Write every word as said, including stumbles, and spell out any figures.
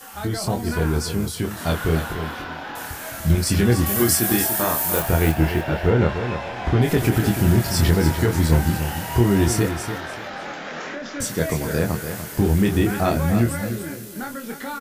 deux cents évaluations sur Apple. Donc si jamais vous possédez un appareil de chez Apple, prenez quelques petites minutes, si jamais le cœur vous en dit, pour me laisser un commentaire, pour m'aider à mieux